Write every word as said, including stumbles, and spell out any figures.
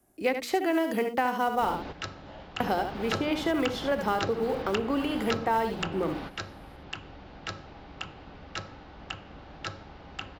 यक्षगणघण्टाः वा विशेषमिश्रधातुः अङ्गुलीघण्टायुग्मम्